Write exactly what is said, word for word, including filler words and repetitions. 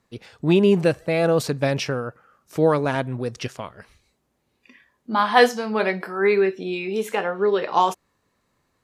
We need the Thanos adventure for Aladdin with Jafar. My husband would agree with you. He's got a really awesome